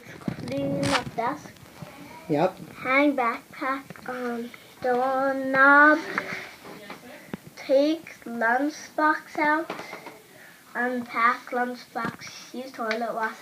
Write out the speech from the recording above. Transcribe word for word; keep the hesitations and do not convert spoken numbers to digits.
Love desk. Yep. Hang backpack on doorknob. Take lunchbox out. Unpack lunchbox. Use toilet wash.